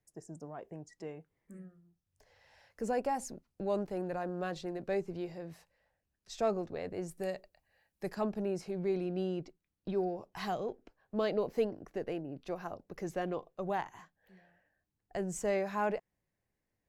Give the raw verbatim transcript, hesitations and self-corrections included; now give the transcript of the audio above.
this is the right thing to do. Because mm. I guess one thing that I'm imagining that both of you have struggled with is that the companies who really need your help might not think that they need your help because they're not aware. Yeah. And so how do